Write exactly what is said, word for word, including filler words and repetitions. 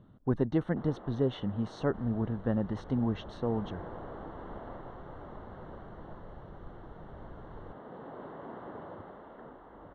With a different disposition, he certainly would have been a distinguished soldier.